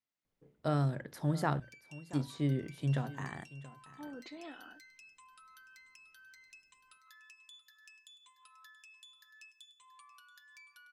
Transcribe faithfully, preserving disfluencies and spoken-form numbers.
呃，从小自己去寻找答案。哦，这样啊。